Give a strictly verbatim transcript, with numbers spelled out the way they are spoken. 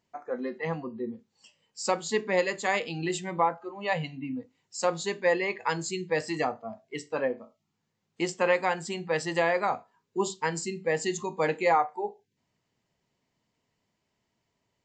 बात कर लेते हैं मुद्दे में। सबसे पहले चाहे इंग्लिश में बात करूं या हिंदी में, सबसे पहले एक अनसीन पैसेज आता है इस तरह का, इस तरह का अनसीन पैसेज आएगा। उस अनसीन पैसेज को पढ़ के आपको